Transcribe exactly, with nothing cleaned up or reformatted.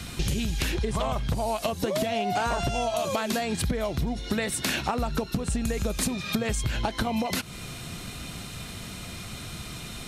He is huh? a part of the gang, uh, a part of my name spelled ruthless. I like a pussy nigga toothless. I come up